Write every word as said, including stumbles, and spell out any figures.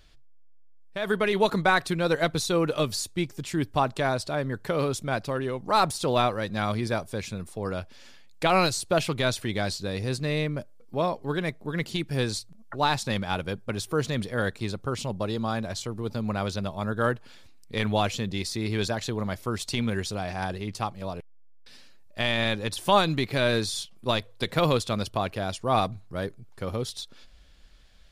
Hey everybody, welcome back to another episode of Speak the Truth podcast. I am your co-host, Matt Tardio. Rob's still out right now. He's out fishing in Florida. Got on a special guest for you guys today. His name, well, we're gonna we're gonna keep his last name out of it, but his first name's Eric. He's a personal buddy of mine. I served with him when I was in the Honor Guard in Washington, D C. He was actually one of my first team leaders that I had. He taught me a lot of shit. And it's fun because, like, the co-host on this podcast, Rob, right, co-hosts,